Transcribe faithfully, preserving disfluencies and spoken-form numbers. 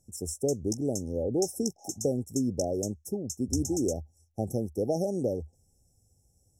så stöddig längre. Och då fick Bengt Wiberg en tokig idé. Han tänkte, vad händer